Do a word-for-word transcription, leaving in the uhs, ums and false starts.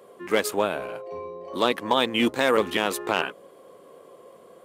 Dress wear. Like my new pair of jazz pants.